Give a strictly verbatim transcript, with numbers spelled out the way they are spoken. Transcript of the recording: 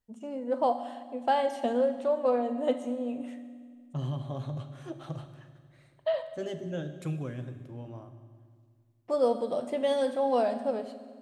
你进去之后，你发现全都是中国人在经营。哦，在那边的中国人很多吗？不多不多，这边的中国人特别少。